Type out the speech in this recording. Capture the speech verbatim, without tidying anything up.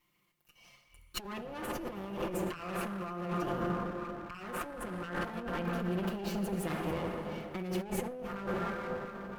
Joining us today is Allison Waller-Dean. Allison is a marketing and communications executive and has recently held